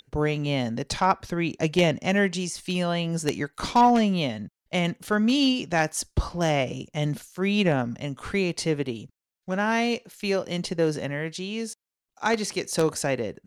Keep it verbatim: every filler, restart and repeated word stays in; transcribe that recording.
bring in. The top three, again, energies, feelings that you're calling in. And for me, that's play and freedom and creativity. When I feel into those energies, I just get so excited.